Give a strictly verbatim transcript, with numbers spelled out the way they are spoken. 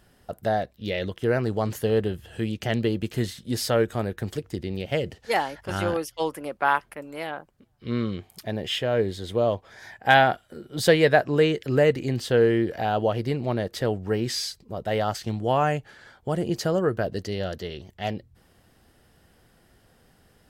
that, yeah, look, you're only one third of who you can be because you're so kind of conflicted in your head. Yeah, because uh, you're always holding it back, and yeah. Mm, and it shows as well. Uh, so, yeah, that le- led into uh, why he didn't want to tell Reese. Like, they asked him, why, why don't you tell her about the D I D? And